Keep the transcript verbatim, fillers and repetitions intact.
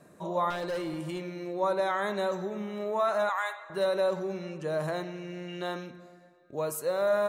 عليهم ولعنهم وأعد لهم جهنم وساءت